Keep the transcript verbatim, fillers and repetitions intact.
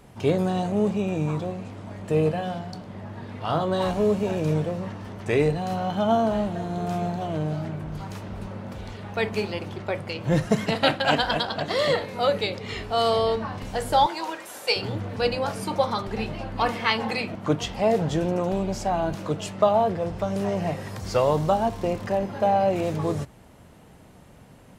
कि मैं हूँ हीरो तेरा, हाँ मैं हूँ हीरो तेरा। पट गई लड़की, पट गई। Okay, um, a song you would sing when you are super hungry or hangry? कुछ है जुनून सा, कुछ पागलपन है, सौ बातें करता ये बुद्ध